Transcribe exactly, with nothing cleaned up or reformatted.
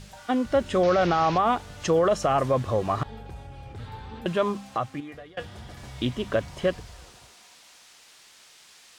अन्तचोळनामा चोळसार्वभौमः राजम् अपीडयत् इति कथ्यते।